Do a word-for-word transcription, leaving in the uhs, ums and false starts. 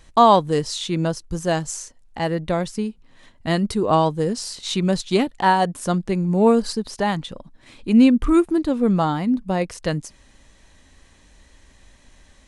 All this she must possess, added Darcy, and to all this she must yet add something more substantial, in the improvement of her mind by extensive